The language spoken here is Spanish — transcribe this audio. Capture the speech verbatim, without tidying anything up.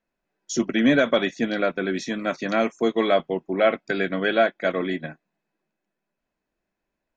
Su primera aparición en la televisión nacional fue con la popular telenovela "Carolina".